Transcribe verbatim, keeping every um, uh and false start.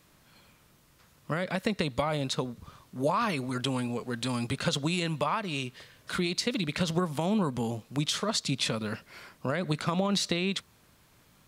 right? I think they buy into why we're doing what we're doing, because we embody creativity, because we're vulnerable. We trust each other, right? We come on stage,